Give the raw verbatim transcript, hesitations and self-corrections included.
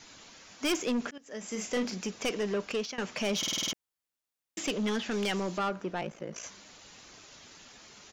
This includes a system to detect the location of caching signals from their mobile devices.